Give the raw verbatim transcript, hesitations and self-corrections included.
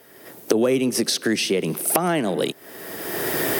The waiting's excruciating. Finally,